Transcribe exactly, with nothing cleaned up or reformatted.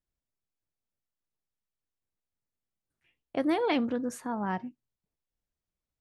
Eu nem lembro do salário.